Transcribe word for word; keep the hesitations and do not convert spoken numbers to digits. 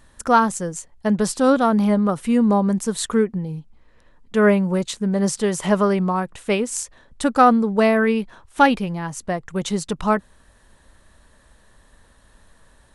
glasses and bestowed on him a few moments of scrutiny, during which the minister's heavily marked face took on the wary, fighting aspect which his departure